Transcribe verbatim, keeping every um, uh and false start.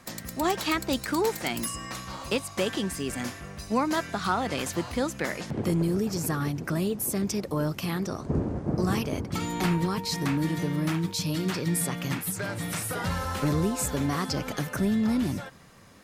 Why can't they cool things? It's baking season. Warm up the holidays with Pillsbury. The newly designed Glade scented oil candle. Light it and watch the mood of the room change in seconds. Release the magic of clean linen.